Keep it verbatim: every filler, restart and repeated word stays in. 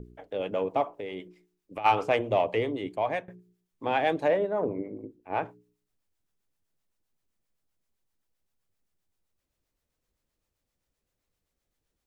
Rồi đầu tóc thì vàng xanh đỏ tím gì có hết, mà em thấy nó hả?